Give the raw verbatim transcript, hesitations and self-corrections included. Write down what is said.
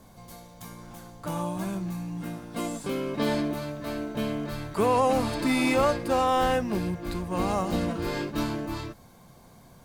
Kauemmas kohti jotain muuttuvaa.